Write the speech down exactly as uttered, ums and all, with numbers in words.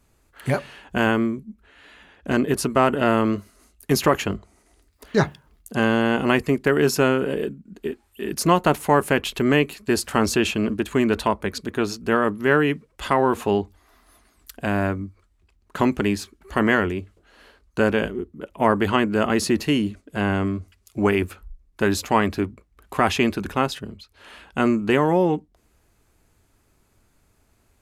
Yep. Um, and it's about um, instruction. Yeah. Uh, and I think there is a, it, it's not that far-fetched to make this transition between the topics, because there are very powerful um, companies primarily that uh, are behind the I C T um, wave that is trying to crash into the classrooms. And they are all